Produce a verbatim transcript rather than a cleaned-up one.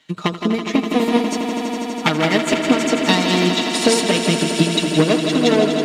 complimentary food, around six months of age, so they can begin to work towards